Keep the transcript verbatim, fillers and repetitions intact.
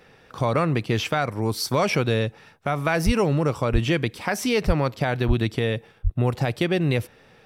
کاران به کشور رسوا شده و وزیر امور خارجه به کسی اعتماد کرده بوده که مرتکب نف...